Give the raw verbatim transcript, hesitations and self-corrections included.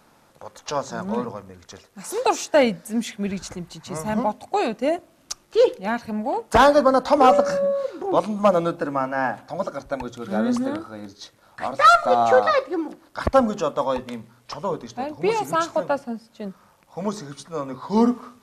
бодож байгаа сайн гойргоор мэрэгжил. Насан туршдаа эзэмших мэрэгжил юм чи чи сайн бодохгүй юу те? Тий. Яарах юмгүй? За ингээд манай том хаалга болонд маань өнөөдөр манай тонголог гартам гэж өөр авьяастай ирж орлоо. Чулаад юм уу? Гартам гэж одоо гоё юм чулуу байдаг шүү дээ. Хүмүүс их хвчлэн хүмүүс их хвчлэн нэг хөөрг